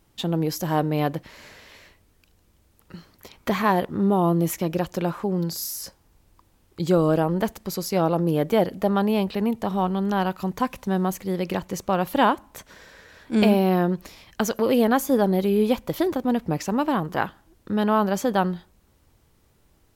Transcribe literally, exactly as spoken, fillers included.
Om just det här med det här maniska gratulationsgörandet på sociala medier där man egentligen inte har någon nära kontakt men man skriver grattis bara för att. Mm. Eh, alltså, å ena sidan är det ju jättefint att man uppmärksammar varandra men å andra sidan